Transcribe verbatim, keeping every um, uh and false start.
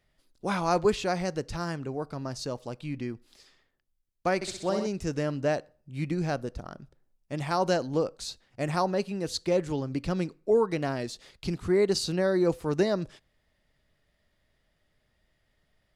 wow, I wish I had the time to work on myself like you do. By explaining to them that you do have the time and how that looks and how making a schedule and becoming organized can create a scenario for them